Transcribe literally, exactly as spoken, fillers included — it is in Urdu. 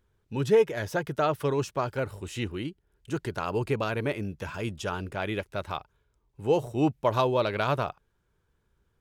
مجھے ایک ایسا کتاب فروش پا کر خوشی ہوئی جو کتابوں کے بارے میں انتہائی جانکاری رکھتا تھا۔ وہ خوب پڑھا ہوا لگ رہا تھا۔